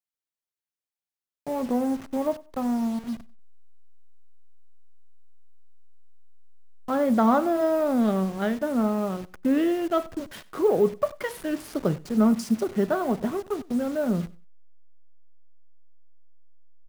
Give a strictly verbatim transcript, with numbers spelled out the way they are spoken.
어, 너무 부럽다. 아니, 나는, 알잖아. 글 같은, 그걸 어떻게 쓸 수가 있지? 난 진짜 대단한 것 같아. 항상 보면은,